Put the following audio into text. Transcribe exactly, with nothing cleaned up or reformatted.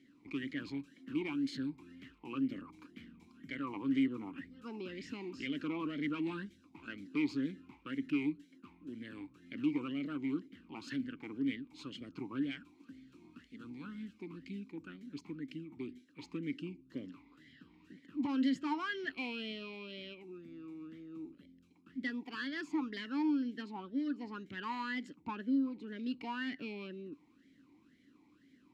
En aquella casa mirant-se a l'enderroc. Carola, bon dia, bona hora. Bon dia, Vicenç. I la Carola va arribar allà amb pesa perquè una amiga de la ràdio, la Sandra Carbonell, se'ls va trobar allà i vam dir, ah, estem aquí, què tal? Estem aquí, bé, estem aquí, com? Doncs estaven... D'entrada semblaven desvalguts, desemparats, perduts, una mica...